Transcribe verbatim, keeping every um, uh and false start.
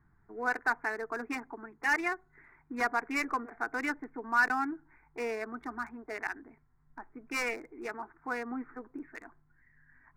huertas agroecológicas comunitarias, y a partir del conversatorio se sumaron eh, muchos más integrantes. Así que, digamos, fue muy fructífero.